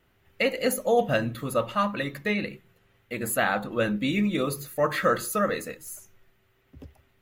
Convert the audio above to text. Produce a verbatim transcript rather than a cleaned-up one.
It is open to the public daily, except when being used for church services.